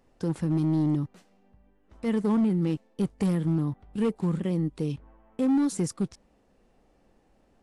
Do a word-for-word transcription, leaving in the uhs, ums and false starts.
ton femenino. Perdónenme, eterno, recurrente. Hemos escuchado